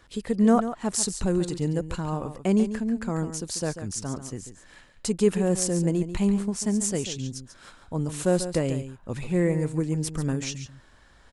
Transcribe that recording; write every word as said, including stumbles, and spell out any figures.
He could not have supposed it in the power of any concurrence of circumstances to give her so many painful sensations on the first day of hearing of William's promotion.